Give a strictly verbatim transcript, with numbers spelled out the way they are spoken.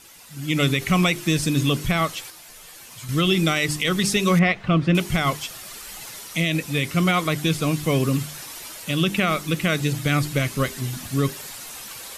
You know, they come like this in this little pouch. It's really nice. Every single hat comes in a pouch, and they come out like this. Unfold them, and look how look how it just bounced back right real